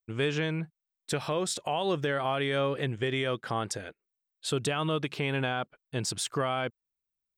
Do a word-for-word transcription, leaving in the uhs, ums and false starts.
vision to host all of their audio and video content. So download the Canon app and subscribe.